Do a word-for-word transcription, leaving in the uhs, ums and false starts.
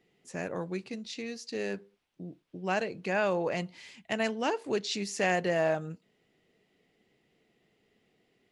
set, or we can choose to let it go. And, and I love what you said, um,